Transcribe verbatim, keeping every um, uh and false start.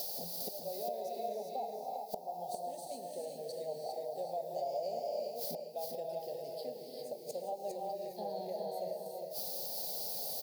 Jag bara, ja, jag ska jobba. Han bara, måste du sminka dig när du ska jobba? Jag bara, nej. Ibland kan jag tycka att det är kul. Så han har gjort det på hela sätt.